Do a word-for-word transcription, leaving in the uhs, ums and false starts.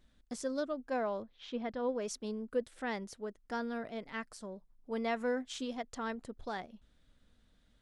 As a little girl, she had always been good friends with Gunnar and Axel whenever she had time to play.